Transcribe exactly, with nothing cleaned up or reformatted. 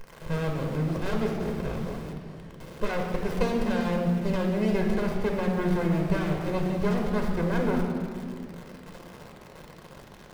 um, everything. But at the same time, you know, you either trust your members or you don't. And if you don't trust your members,